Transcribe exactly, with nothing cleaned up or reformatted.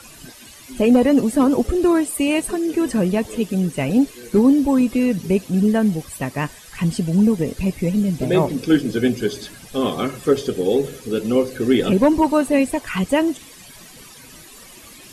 자, 이날은 우선 오픈도어스의 선교 전략 책임자인 론 보이드 맥밀런 목사가 감시 목록을 발표했는데요. 앨범 보고서에서 가장